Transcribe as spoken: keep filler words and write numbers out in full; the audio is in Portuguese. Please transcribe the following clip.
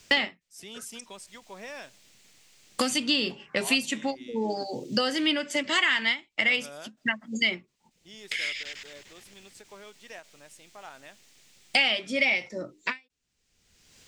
É. Sim, sim. Conseguiu correr? Consegui. Eu Nossa, fiz, tipo, e... doze minutos sem parar, né? Era uhum. isso que eu precisava fazer. Isso, é, é, doze minutos você correu direto, né? Sem parar, né? É, direto. Aí